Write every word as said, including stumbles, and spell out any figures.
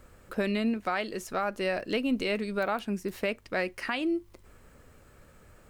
können, weil es war der legendäre Überraschungseffekt, weil kein